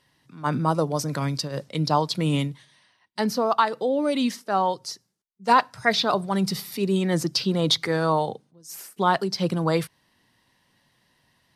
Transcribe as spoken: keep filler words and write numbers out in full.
my mother wasn't going to indulge me in. And so I already felt that pressure of wanting to fit in as a teenage girl was slightly taken away.